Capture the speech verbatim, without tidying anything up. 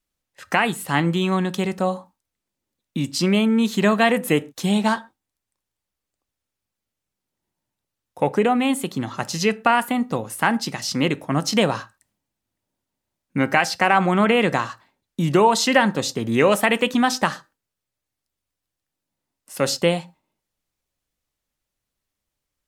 深い山林を抜けると、一面に広がる絶景が。国土面積の はちじゅっパーセント を山地が占めるこの地では、昔からモノレールが移動手段として利用されてきました。そして、